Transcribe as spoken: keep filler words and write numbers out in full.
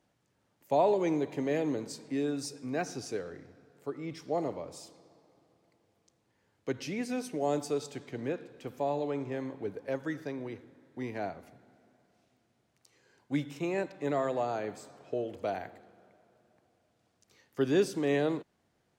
Following the commandments is necessary for each one of us. But Jesus wants us to commit to following him with everything we, we have. We can't in our lives hold back. For this man,